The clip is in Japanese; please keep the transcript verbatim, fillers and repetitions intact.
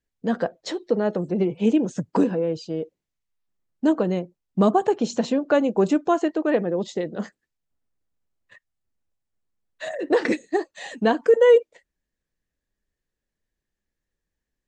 なんか、ちょっとなと思ってね、減りもすっごい早いし。なんかね、瞬きした瞬間にごじゅっパーセントぐらいまで落ちてんの。なんか、なくない